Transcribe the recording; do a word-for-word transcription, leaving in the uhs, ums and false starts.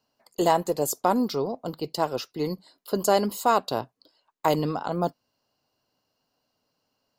Er lernte das Banjo und Gitarrespielen von seinem Vater, einem Amateurmusiker.